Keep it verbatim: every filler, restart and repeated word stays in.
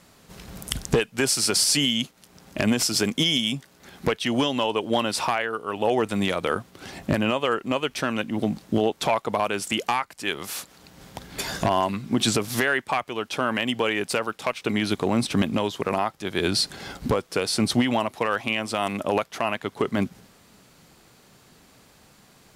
that this is a C and this is an E, but you will know that one is higher or lower than the other. And another another term that you will we'll talk about is the octave, um, which is a very popular term. Anybody that's ever touched a musical instrument knows what an octave is. But uh, since we want to put our hands on electronic equipment